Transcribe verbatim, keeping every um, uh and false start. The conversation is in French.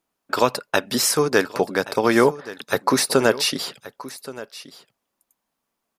Grotte Abisso del Purgatorio à Custonaci